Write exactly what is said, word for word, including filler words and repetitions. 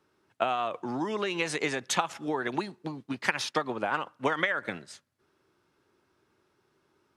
Uh, ruling is, is a tough word, and we, we, we kind of struggle with that. I don't, we're Americans.